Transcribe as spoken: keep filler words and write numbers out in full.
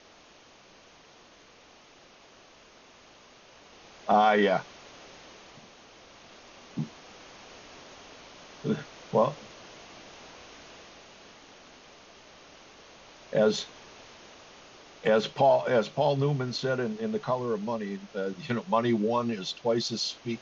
Ah, uh, yeah. Well, as as Paul as Paul Newman said in, in The Color of Money, uh, you know, money won is twice as speak